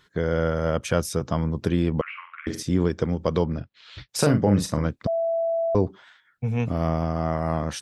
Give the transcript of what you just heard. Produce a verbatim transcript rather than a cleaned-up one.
общаться там внутри большого коллектива и тому подобное. Сами помните, там, был, угу. а, что